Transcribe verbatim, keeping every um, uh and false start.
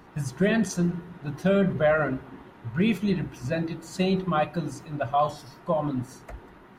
His grandson, the third Baron, briefly represented Saint Michael's in the House of Commons.